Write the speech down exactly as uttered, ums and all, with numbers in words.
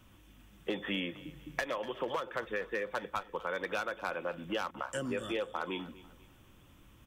Inti, and almost one country say, find the passport and the Ghana card and the Yama, yes, family.